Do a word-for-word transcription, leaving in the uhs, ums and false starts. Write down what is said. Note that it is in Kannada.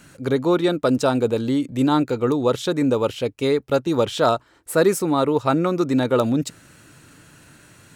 ಗ್ರೆಗೋರಿಯನ್ ಪಂಚಾಂಗದಲ್ಲಿ, ದಿನಾಂಕಗಳು ವರ್ಷದಿಂದ ವರ್ಷಕ್ಕೆ ಪ್ರತಿ ವರ್ಷ ಸರಿಸುಮಾರು ಹನ್ನೊಂದು ದಿನಗಳ ಮುಂಚೆ